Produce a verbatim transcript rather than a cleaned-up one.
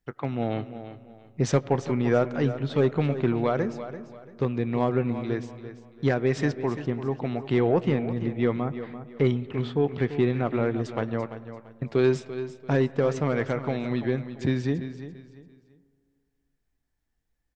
como esa oportunidad. Ah, incluso hay como que lugares donde no hablan inglés y a veces, por ejemplo, como que odian el idioma e incluso prefieren hablar el español. Entonces, ahí te vas a manejar como muy bien. Sí, sí.